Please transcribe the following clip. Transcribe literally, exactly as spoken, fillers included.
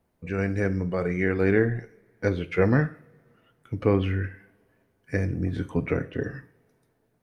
Joined him about a year later as a drummer, composer, and musical director.